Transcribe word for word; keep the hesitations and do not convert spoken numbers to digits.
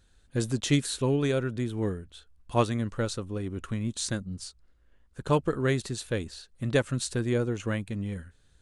As the chief slowly uttered these words, pausing impressively between each sentence, the culprit raised his face, in deference to the other's rank and years.